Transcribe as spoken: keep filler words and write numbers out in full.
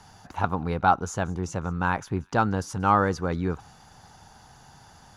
haven't we, about the seven thirty-seven Max? We've done the scenarios where you have